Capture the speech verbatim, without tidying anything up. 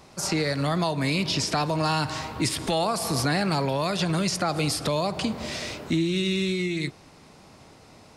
Se normalmente estavam lá expostos, né, na loja, não estava em estoque e